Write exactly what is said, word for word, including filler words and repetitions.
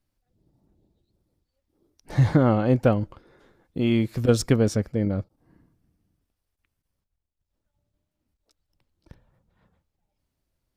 Ah, então. E que dores de cabeça é que tem dado?